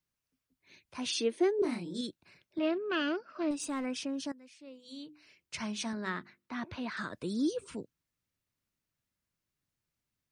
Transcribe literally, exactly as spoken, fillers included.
他十分满意，连忙换下了身上的睡衣，穿上了搭配好的衣服。